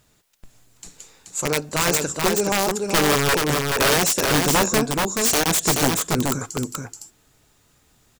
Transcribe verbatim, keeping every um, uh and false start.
Fan it deistich ûnderhâld kinne wy oer de bêste en droege sêfte brûke.